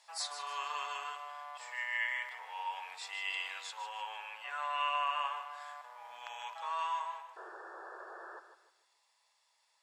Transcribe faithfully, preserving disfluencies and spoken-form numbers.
此曲同心颂扬如高。